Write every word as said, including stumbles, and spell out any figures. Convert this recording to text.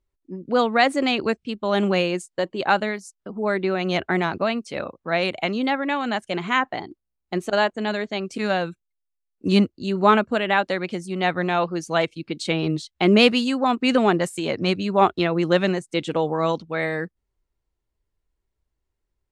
will resonate with people in ways that the others who are doing it are not going to, right? And you never know when that's going to happen. And so that's another thing too of you you want to put it out there because you never know whose life you could change. And maybe you won't be the one to see it. Maybe you won't, you know, we live in this digital world where